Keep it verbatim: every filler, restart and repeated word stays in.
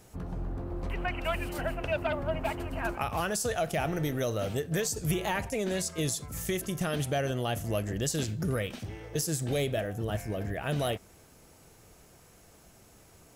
He's making noises. We heard somebody outside. We're running back to the cabin. Uh, honestly, okay, I'm gonna be real though. This, the acting in this is fifty times better than Life of Luxury. This is great. This is way better than Life of Luxury. I'm like,